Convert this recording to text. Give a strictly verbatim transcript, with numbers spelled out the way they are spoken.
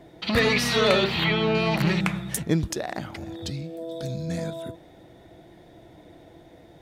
makes us human and down deep in every